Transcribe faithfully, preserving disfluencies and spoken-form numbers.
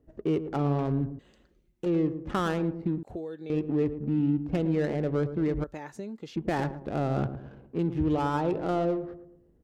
it um, is time to coordinate with the ten-year anniversary of her passing, because she passed uh, in July of